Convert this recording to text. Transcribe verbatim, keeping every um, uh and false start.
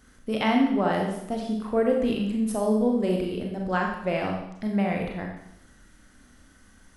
The end was that he courted the inconsolable lady in the black veil, and married her.